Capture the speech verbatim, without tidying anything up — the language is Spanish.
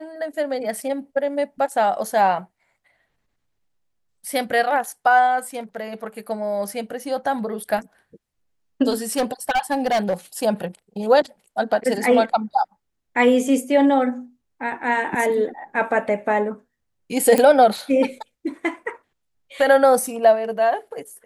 en la enfermería siempre me pasaba, o sea, siempre raspada, siempre, porque como siempre he sido tan brusca, entonces siempre estaba sangrando, siempre. Y bueno, al parecer Pues eso no ha ahí, cambiado. ahí hiciste honor a, a, al, Sí. a pata de palo. Hice el honor. Sí. Pero no, sí, la verdad, pues